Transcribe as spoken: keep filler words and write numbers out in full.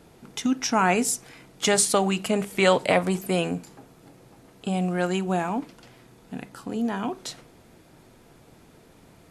two tries just so we can fill everything in really well. I'm going to clean out.